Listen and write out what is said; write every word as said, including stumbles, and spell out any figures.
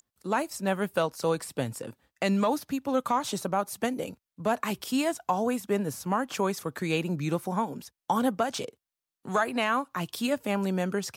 Life's never felt so expensive, and most people are cautious about spending. But IKEA's always been the smart choice for creating beautiful homes on a budget. Right now, IKEA family members